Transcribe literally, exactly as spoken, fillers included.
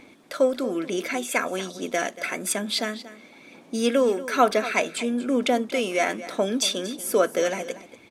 偷渡离开夏威夷的檀香山，一路靠着海军陆战队员同情所得来的